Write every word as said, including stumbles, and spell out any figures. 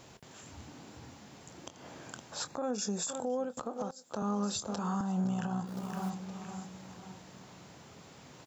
скажи сколько осталось таймера